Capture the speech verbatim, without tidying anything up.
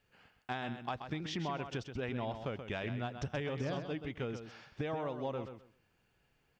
And I think she might have just been off her game that day or something, because there were a lot of